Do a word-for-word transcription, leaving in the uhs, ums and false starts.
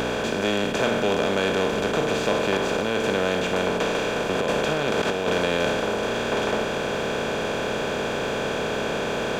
the temp board that I made up with a couple of sockets, an earthing arrangement. We've got a tiny bit of ball in here.